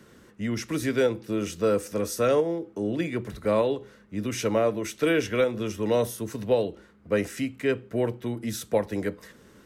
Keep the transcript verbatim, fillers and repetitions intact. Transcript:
E os presidentes da Federação, Liga Portugal e dos chamados três grandes do nosso futebol, Benfica, Porto e Sporting.